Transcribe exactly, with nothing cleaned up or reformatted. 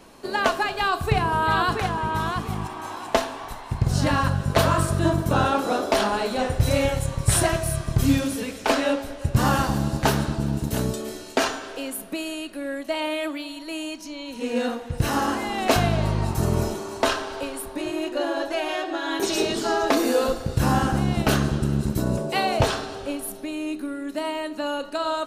Love how y'all feel. Jah Rastafari, fire, dance, sex, music, hip hop is bigger than religion. Hip hop yeah. is bigger than my nigga. Hip hop hey. is bigger than the government.